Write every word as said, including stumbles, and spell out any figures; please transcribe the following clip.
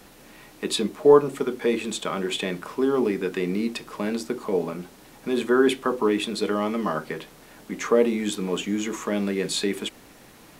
It's important for the patients to understand clearly that they need to cleanse the colon, and there's various preparations that are on the market. We try to use the most user-friendly and safest.